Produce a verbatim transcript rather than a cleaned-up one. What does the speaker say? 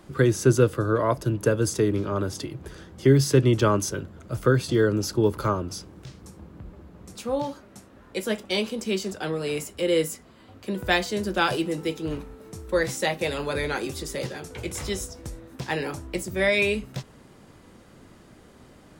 praised S Z A for her often devastating honesty. Here's Sydney Johnson, a first year in the School of Comms. Troll, it's like Incantations Unreleased. It is confessions without even thinking for a second on whether or not you should say them. It's just, I don't know. It's very